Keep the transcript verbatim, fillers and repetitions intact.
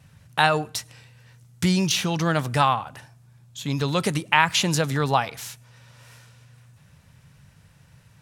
out being children of God. So you need to look at the actions of your life.